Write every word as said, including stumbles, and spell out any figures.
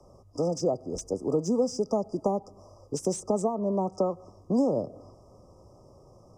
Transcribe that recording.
To znaczy, jak jesteś? Urodziłeś się tak i tak? Jesteś skazany na to? Nie.